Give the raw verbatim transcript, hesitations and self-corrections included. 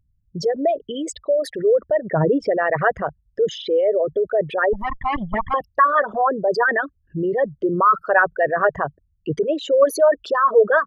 जब मैं east coast road पर गाड़ी चला रहा था तो शेयर ऑटो का ड्राइवर का लगातार हॉर्न बजाना मेरा दिमाग खराब कर रहा था। इतने शोर से और क्या होगा,